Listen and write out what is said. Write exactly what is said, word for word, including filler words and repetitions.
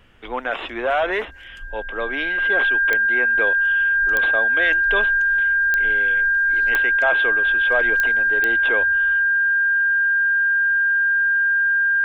Algunas ciudades o provincias suspendiendo los aumentos, eh, y en ese caso los usuarios tienen derecho